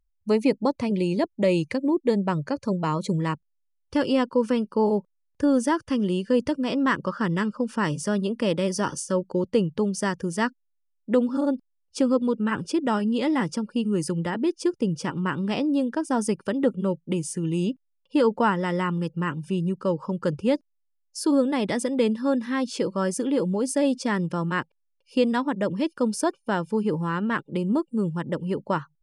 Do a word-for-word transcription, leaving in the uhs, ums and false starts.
với việc bot thanh lý lấp đầy các nút đơn bằng các thông báo trùng lặp. Theo Iakovenko, thư rác thanh lý gây tắc nghẽn mạng có khả năng không phải do những kẻ đe dọa xấu cố tình tung ra thư rác. Đúng hơn, trường hợp một mạng chết đói nghĩa là trong khi người dùng đã biết trước tình trạng mạng nghẽn nhưng các giao dịch vẫn được nộp để xử lý, hiệu quả là làm nghẹt mạng vì nhu cầu không cần thiết. Xu hướng này đã dẫn đến hơn hai triệu gói dữ liệu mỗi giây tràn vào mạng, khiến nó hoạt động hết công suất và vô hiệu hóa mạng đến mức ngừng hoạt động hiệu quả.